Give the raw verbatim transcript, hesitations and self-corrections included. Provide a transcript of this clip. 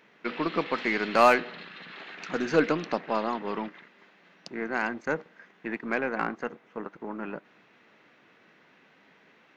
கொடுக்கப்பட்டு இருந்தால் ரிசல்ட்டும் தப்பாக தான் வரும். இதுதான் ஆன்சர். இதுக்கு மேலே இது ஆன்சர் சொல்கிறதுக்கு ஒன்றும் இல்லை.